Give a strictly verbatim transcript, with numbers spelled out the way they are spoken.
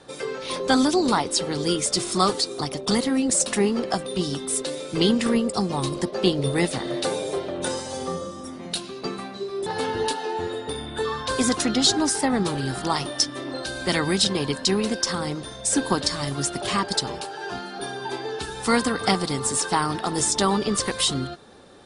The little lights are released to float like a glittering string of beads meandering along the Bing River. Is a traditional ceremony of light that originated during the time Sukhothai was the capital. Further evidence is found on the stone inscription